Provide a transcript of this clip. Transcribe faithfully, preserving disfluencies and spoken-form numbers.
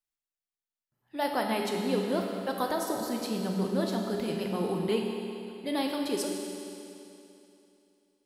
Loại quả này chứa nhiều nước và có tác dụng duy trì nồng độ nước trong cơ thể mẹ bầu ổn định. Điều này không chỉ giúp